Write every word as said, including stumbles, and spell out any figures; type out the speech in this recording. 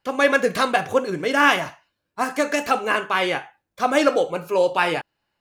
ทำไมมันถึงทำแบบคนอื่นไม่ได้อ่ะอ่ะแค่แค่ทำงานไปอ่ะทำให้ระบบมันโฟลว์ไปอ่ะ